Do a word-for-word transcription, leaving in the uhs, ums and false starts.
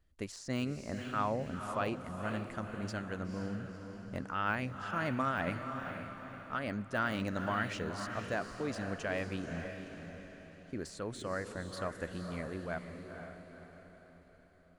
They sing and howl and fight and run in companies under the moon. And I, hi my, I am dying in the marshes of that poison which I have eaten. He was so sorry for himself that he nearly wept.